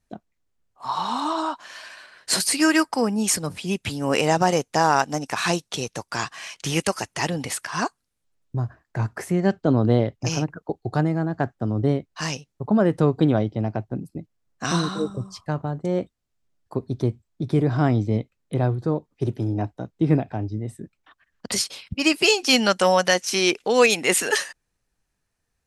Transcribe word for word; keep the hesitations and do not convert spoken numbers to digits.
た。ああ、卒業旅行にそのフィリピンを選ばれた何か背景とか理由とかってあるんですか？まあ、学生だったので、なかなええ、かこうお金がなかったので、はい。そこまで遠くには行けなかったんですね。なので、こうあ近場でこう行け、行ける範囲で選ぶとフィリピンになったっていう風な感じです。私、フィリピン人の友達多いんです。